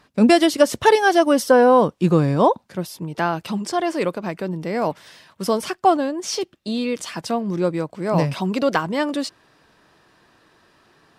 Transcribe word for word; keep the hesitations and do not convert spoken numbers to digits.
경비 아저씨가 스파링 하자고 했어요. 이거예요? 그렇습니다. 경찰에서 이렇게 밝혔는데요. 우선 사건은 십이 일 자정 무렵이었고요. 네. 경기도 남양주시